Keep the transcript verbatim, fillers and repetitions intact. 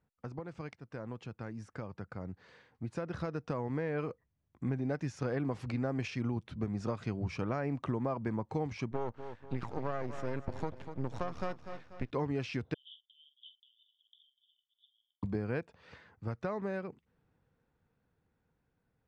אז בוא נפרק את הטענות שאתה הזכרת כאן. מצד אחד אתה אומר, מדינת ישראל מפגינה משילות במזרח ירושלים, כלומר במקום שבו לכאורה ישראל פחות נוכחת, פתאום יש יותר גברת, ואתה אומר,